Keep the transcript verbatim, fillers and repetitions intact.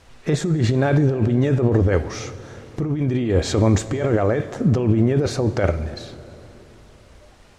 És originari del vinyer de Bordeus. Provindria, segons Pierre Galet, del vinyer de Sauternes.